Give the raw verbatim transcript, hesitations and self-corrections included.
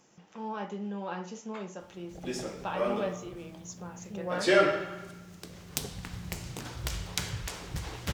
Oh, I didn't know. I just know it's a place. This one. But I know where is it. Wisma second.